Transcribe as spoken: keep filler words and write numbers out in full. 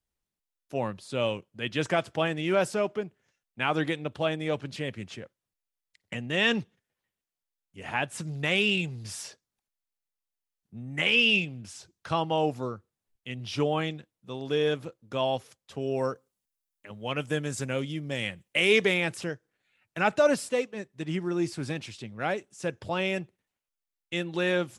for them. So they just got to play in the U S Open. Now they're getting to play in the Open Championship. And then you had some names, names come over and join the Live Golf Tour. And one of them is an O U man, Abe Ancer. And I thought a statement that he released was interesting, right? Said playing in Live